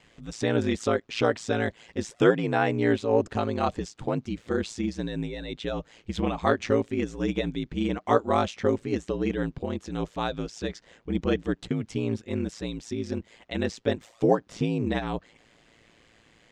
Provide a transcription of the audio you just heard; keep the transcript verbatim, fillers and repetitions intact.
The San Jose Sharks center is thirty-nine years old, coming off his twenty-first season in the N H L. He's won a Hart Trophy as league M V P, an Art Ross Trophy as the leader in points in oh five oh six when he played for two teams in the same season, and has spent fourteen now